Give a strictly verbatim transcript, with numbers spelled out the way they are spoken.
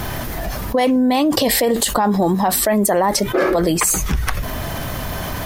When Menke failed to come home, her friends alerted the police.